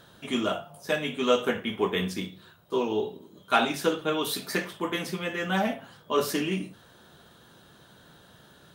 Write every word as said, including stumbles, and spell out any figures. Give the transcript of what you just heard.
निकुला सेनिकुलर thirty potency, तो kali sulph है वो सिक्स एक्स पोटेंसी में देना है और सिली